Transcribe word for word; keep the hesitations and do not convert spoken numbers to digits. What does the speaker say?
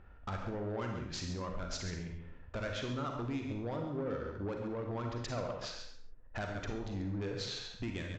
I forewarn you, Signor Pastrini, that I shall not believe one word what you are going to tell us. Having told you this, begin."